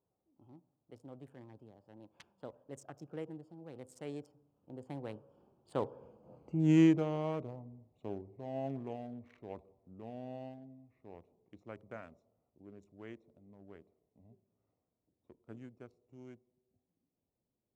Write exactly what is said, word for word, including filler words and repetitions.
Mm-hmm. There's no different ideas. I mean, so let's articulate in the same way. Let's say it in the same way. So, ti-da-dum. So long, long, short, long, short. It's like dance when it's weight and no weight. Mm-hmm. So can you just do it